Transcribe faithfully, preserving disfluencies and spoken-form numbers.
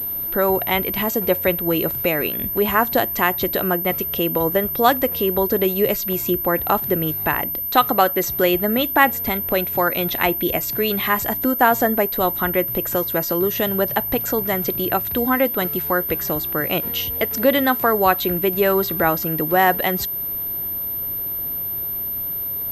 Pro, and it has a different way of pairing. We have to attach it to a magnetic cable, then plug the cable to the U S B C port of the MatePad. Talk about display. The MatePad's ten point four inch I P S screen has a two thousand by twelve hundred pixels resolution with a pixel density of two hundred twenty-four pixels per inch. It's good enough for watching videos, browsing the web, and